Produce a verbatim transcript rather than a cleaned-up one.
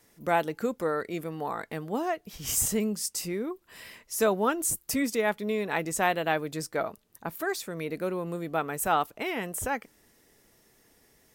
Bradley Cooper even more. And what? He sings too? So once Tuesday afternoon, I decided I would just go. A first for me to go to a movie by myself, and second,